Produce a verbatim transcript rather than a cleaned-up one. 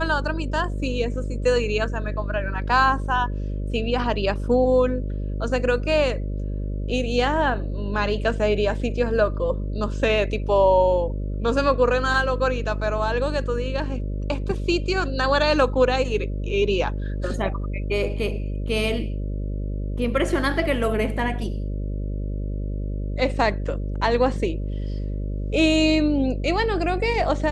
con la otra mitad, sí, eso sí te diría, o sea, me compraría una casa, sí viajaría full, o sea, creo que iría, marica, o sea, iría a sitios locos, no sé, tipo, no se me ocurre nada loco ahorita, pero algo que tú digas, este sitio, una hora de locura, ir, iría. O sea, como que, que, que, que él, qué impresionante que logré estar aquí. Exacto, algo así. Y, y bueno, creo que, o sea,